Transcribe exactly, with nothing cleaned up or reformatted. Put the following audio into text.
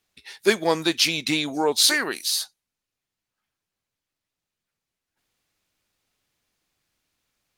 They won the G D World Series.